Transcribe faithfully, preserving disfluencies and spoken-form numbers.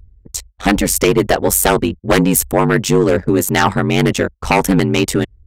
Hunter stated that while Selby, Wendy's former jeweler who is now her manager, called him in May to